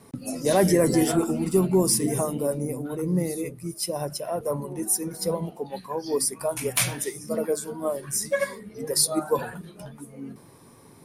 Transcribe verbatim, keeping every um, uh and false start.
yarageragejwe uburyo bwose, yihanganiye uburemere bw'icyaha cya adamu ndetse n'icy'abamukomokaho bose, kandi yatsinze imbaraga z'umwanzi bidasubirwaho